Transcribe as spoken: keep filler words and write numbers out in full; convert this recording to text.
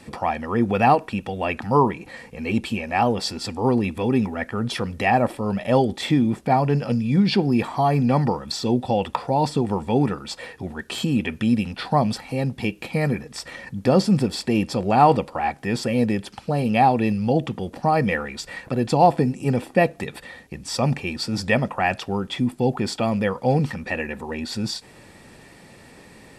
primary without people like Murray. An A P analysis of early voting records from data firm L two found an unusually high number of so-called crossover voters who were key to beating Trump's hand-picked candidates. Dozens of states allow the practice, and it's playing out in multiple primaries, but it's often ineffective. In some cases, Democrats were too focused on their own competitive races